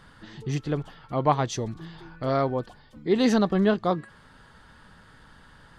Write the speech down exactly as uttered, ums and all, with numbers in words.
жителям э, богачом. Э, вот. Или же, например, как